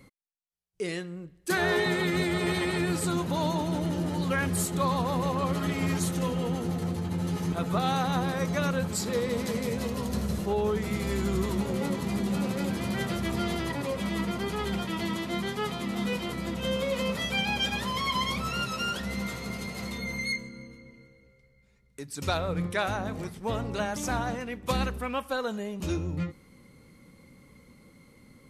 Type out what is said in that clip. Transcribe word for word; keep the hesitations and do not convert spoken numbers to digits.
In days of old and stories told, have I got a tale for you? It's about a guy with one glass eye, and he bought it from a fella named Lou.